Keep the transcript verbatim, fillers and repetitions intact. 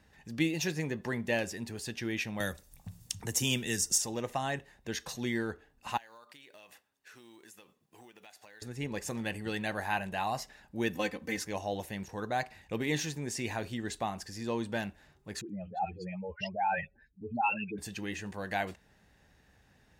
It'd be interesting to bring Dez into a situation where the team is solidified. There's clear hierarchy of who is the who are the best players in the team, like something that he really never had in Dallas with like a, basically a Hall of Fame quarterback. It'll be interesting to see how he responds because he's always been like you know, obviously an emotional guy. It was not in a good situation for a guy with